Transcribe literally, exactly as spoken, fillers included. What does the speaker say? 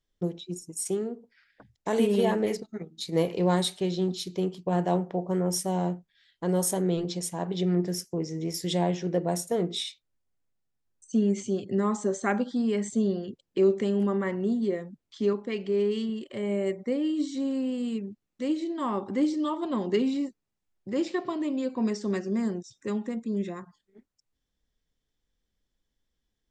notícia assim, aliviar Sim, mesmo a mente, né? Eu acho que a gente tem que guardar um pouco a nossa, a nossa mente, sabe, de muitas coisas. Isso já ajuda bastante. sim, sim. Nossa, sabe que assim, eu tenho uma mania que eu peguei é, desde desde nova, desde nova não, desde desde que a pandemia começou mais ou menos, tem um tempinho já.